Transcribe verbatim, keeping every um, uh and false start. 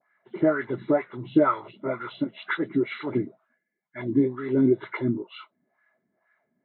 carried the freight themselves over such treacherous footing, and then reloaded the camels.